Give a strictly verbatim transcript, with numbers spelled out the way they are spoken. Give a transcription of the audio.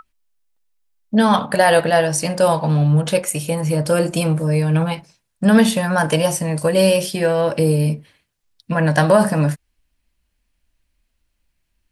No, claro, claro, siento como mucha exigencia todo el tiempo, digo, no me, no me llevé materias en el colegio, eh, bueno, tampoco es que me